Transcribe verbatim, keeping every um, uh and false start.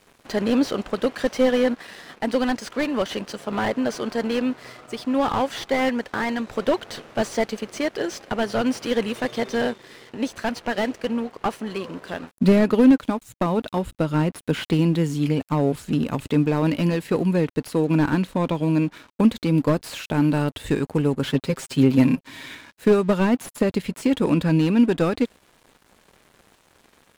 Unternehmens- und Produktkriterien ein sogenanntes Greenwashing zu vermeiden, dass Unternehmen sich nur aufstellen mit einem Produkt, was zertifiziert ist, aber sonst ihre Lieferkette nicht transparent genug offenlegen können. Der grüne Knopf baut auf bereits bestehende Siegel auf, wie auf dem Blauen Engel für umweltbezogene Anforderungen und dem G O T S-Standard für ökologische Textilien. Für bereits zertifizierte Unternehmen bedeutet